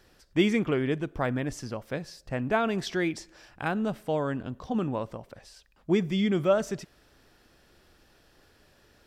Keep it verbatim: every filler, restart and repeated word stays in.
These included the Prime Minister's Office, ten Downing Street, and the Foreign and Commonwealth Office. With the university